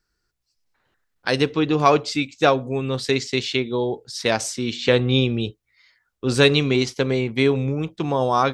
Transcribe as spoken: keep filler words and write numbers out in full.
Aí depois do Round Six algum, não sei se você chegou, se assiste anime. Os animes também veio muito mal,